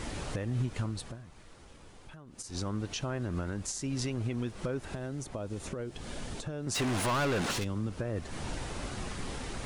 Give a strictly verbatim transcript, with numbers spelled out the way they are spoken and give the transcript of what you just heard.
Then he comes back, pounces on the Chinaman, and seizing him with both hands by the throat, turns him violently on the bed.